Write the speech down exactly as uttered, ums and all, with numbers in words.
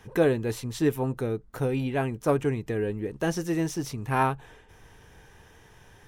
个人的行事风格可以让你造就你的人缘，但是这件事情它